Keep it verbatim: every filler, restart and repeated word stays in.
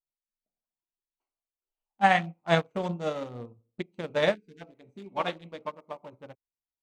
And I have shown the picture there so that you can see what I mean by counterclockwise direction.